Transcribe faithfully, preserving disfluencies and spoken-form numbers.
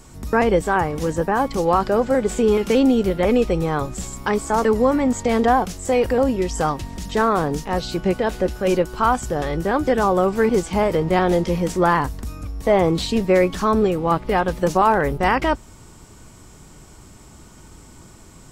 Right as I was about to walk over to see if they needed anything else, I saw the woman stand up, say go yourself, John, as she picked up the plate of pasta and dumped it all over his head and down into his lap. Then she very calmly walked out of the bar and back up.